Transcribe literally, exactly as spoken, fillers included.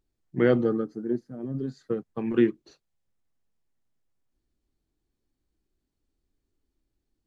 بجد ولا تدريس؟ هندرس في التمريض.